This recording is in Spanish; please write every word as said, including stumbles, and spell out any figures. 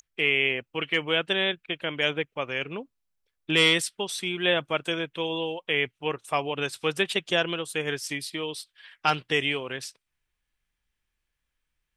eh, porque voy a tener que cambiar de cuaderno. ¿Le es posible, aparte de todo, eh, por favor, después de chequearme los ejercicios anteriores,